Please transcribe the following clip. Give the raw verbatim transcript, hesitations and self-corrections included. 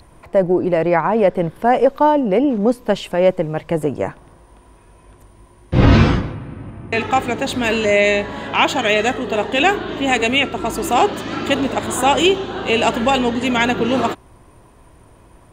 يحتاجوا إلى رعاية فائقة للمستشفيات المركزية. القافلة تشمل عشر عيادات متنقلة فيها جميع التخصصات، خدمة أخصائي، الأطباء الموجودين معنا كلهم